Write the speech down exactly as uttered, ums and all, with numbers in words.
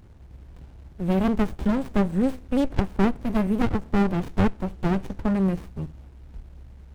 Während das Kloster wüst blieb, erfolgte der Wiederaufbau der Stadt durch deutsche Kolonisten.